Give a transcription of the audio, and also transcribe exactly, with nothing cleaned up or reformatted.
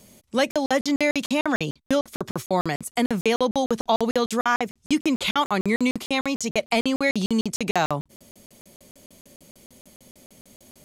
Like the legendary Camry, built for performance and available with all-wheel drive, you can count on your new Camry to get anywhere you need to go.